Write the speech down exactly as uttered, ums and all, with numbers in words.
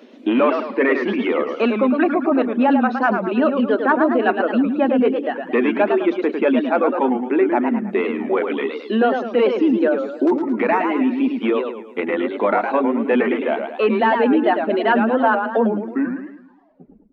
Los Tresillos. El complejo comercial más amplio y dotado de la provincia de Lérida. Dedicado y especializado completamente en muebles. Los Tresillos. Un gran edificio en el corazón de Lérida. En la avenida General Mola once.